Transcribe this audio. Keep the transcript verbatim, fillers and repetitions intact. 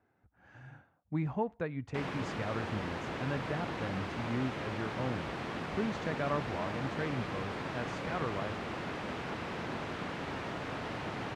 We hope that you take these Scouter's minutes and adapt them to use as your own. Please check out our blog and trading post at Scouter Life